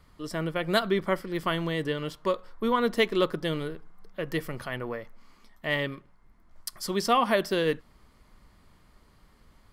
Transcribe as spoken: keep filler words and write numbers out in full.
the sound effect, and that'll be a perfectly fine way of doing it, but we want to take a look at doing it a different kind of way. Um, so we saw how to